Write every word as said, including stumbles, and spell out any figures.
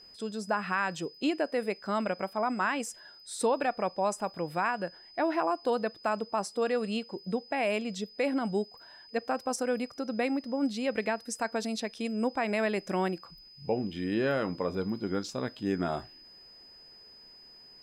Estúdios da Rádio e da T V Câmara para falar mais sobre a proposta aprovada é o relator, deputado Pastor Eurico, do P L de Pernambuco. Deputado Pastor Eurico, tudo bem? Muito bom dia. Obrigado por estar com a gente aqui no painel eletrônico. Bom dia, é um prazer muito grande estar aqui na,